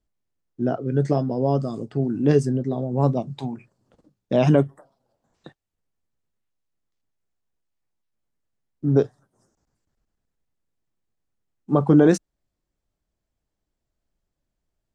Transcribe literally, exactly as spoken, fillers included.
لا، بنطلع مع بعض على طول، لازم نطلع مع بعض على طول. يعني احنا ب... ما كنا لسه.